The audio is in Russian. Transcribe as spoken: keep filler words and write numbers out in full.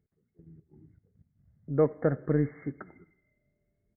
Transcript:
доктор прыщик